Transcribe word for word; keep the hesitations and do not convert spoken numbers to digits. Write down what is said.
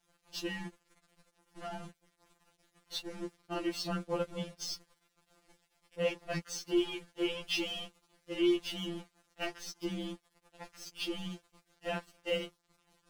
to learn to understand what it means. Okay, X D, A G, A G, X D, X G, F A.